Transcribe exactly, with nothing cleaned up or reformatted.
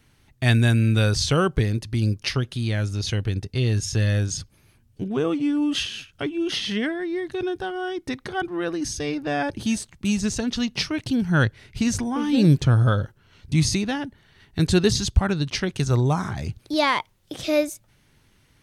And then the serpent, being tricky as the serpent is, says, will you, sh- are you sure you're going to die? Did God really say that? He's he's essentially tricking her. He's lying mm-hmm. to her. Do you see that? And so this is part of the trick, is a lie. Yeah, because